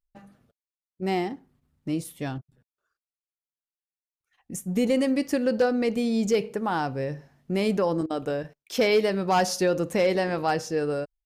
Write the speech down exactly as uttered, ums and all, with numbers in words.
Ne? Ne istiyorsun? Dilinin bir türlü dönmediği yiyecek değil mi abi? Neydi onun adı? K ile mi başlıyordu, T ile mi başlıyordu?